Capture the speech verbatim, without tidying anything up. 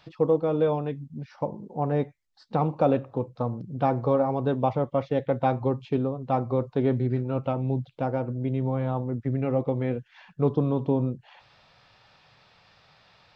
ছোটকালে অনেক স- অনেক স্টাম্প কালেক্ট করতাম। ডাকঘর, আমাদের বাসার পাশে একটা ডাকঘর ছিল, ডাকঘর থেকে বিভিন্ন টা- মুদ- টাকার বিনিময়ে আমি বিভিন্ন রকমের নতুন নতুন